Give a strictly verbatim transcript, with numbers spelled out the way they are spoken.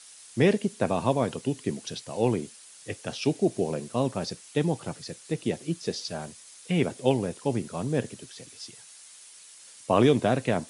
Merkittävä havainto tutkimuksesta oli, että sukupuolen kaltaiset demografiset tekijät itsessään eivät olleet kovinkaan merkityksellisiä. Paljon tärkeämpää